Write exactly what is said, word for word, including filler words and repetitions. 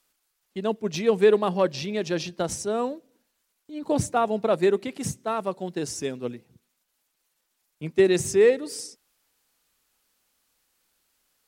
que não podiam ver uma rodinha de agitação e encostavam para ver o que, que estava acontecendo ali. Interesseiros